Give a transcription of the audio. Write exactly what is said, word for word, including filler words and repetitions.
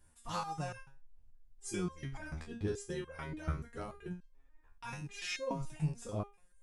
Father, Sylvie panted as they ran down the garden. I'm sure things are